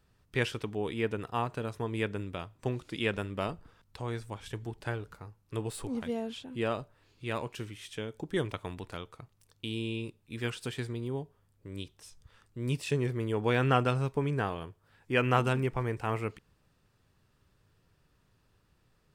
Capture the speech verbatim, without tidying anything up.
Pierwsze to było jeden A, teraz mam jeden B. Punkt jeden B to jest właśnie butelka. No bo słuchaj, nie wierzę. Ja, ja oczywiście kupiłem taką butelkę. I, I wiesz, co się zmieniło? Nic. Nic się nie zmieniło, bo ja nadal zapominałem. Ja nadal nie pamiętałem, że